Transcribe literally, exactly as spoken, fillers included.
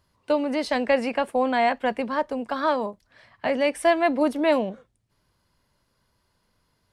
तो मुझे शंकर जी का फ़ोन आया, प्रतिभा तुम कहाँ हो? आई वाज़ लाइक सर मैं भुज में हूँ।